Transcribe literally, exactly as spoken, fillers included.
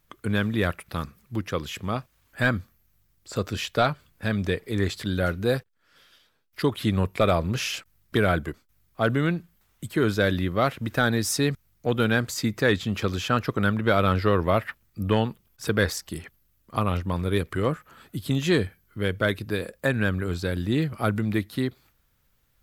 önemli yer tutan bu çalışma hem satışta hem de eleştirilerde çok iyi notlar almış bir albüm. Albümün iki özelliği var. Bir tanesi o dönem C T I için çalışan çok önemli bir aranjör var. Don Sebesky aranjmanları yapıyor. İkinci ve belki de en önemli özelliği albümdeki